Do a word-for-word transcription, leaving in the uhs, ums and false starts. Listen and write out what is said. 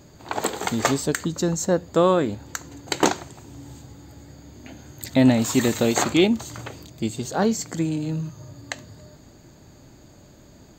This is a kitchen set toy. And I see the toys again. This is ice cream.